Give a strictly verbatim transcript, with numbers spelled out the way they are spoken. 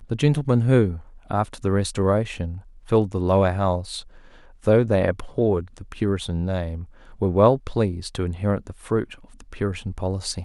The gentlemen who, after the Restoration, filled the Lower House, though they abhorred the Puritan name, were well pleased to inherit the fruit of the Puritan policy.